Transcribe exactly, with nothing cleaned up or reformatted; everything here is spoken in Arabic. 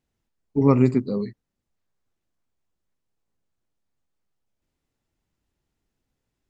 اوفر ريتد قوي.